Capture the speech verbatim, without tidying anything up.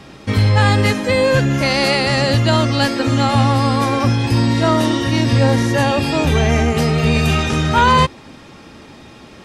And if you care, don't let them know. Don't give yourself away.